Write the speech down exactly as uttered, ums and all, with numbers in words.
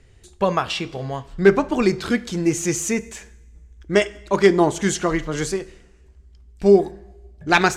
pas marché pour moi. Mais pas pour les trucs qui nécessitent... Mais, ok, non, excuse, je corrige, parce que je sais... Pour la masturbation...